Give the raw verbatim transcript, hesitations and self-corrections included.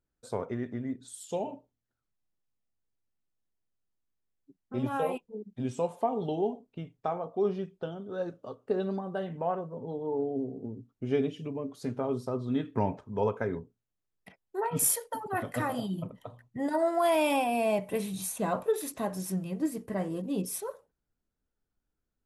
só, ele, ele só, ele só, Ai, ele só falou que estava cogitando, é, ó, querendo mandar embora o, o- o gerente do Banco Central dos Estados Unidos. Pronto, o dólar caiu. mas se o dólar cair, não é prejudicial para os Estados Unidos e para ele isso?